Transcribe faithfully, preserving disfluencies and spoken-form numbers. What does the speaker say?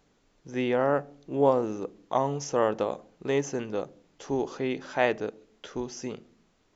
There was answered, listened to, he had to see.